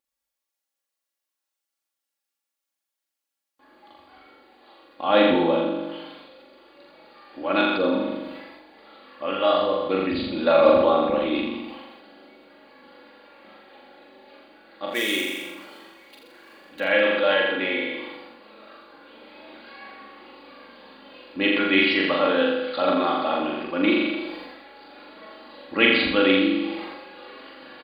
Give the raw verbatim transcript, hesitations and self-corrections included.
ආයුබෝවන් වණකම් අල්ලාහ් අක්බර් බිස්මිල්ලාහ් රහ්මාන් රහීම් අපි ඩයලොග් ආයතනයේ මේ ප්‍රදේශයේ බහර කළමනාකාරතුමනි රික්ස්බරි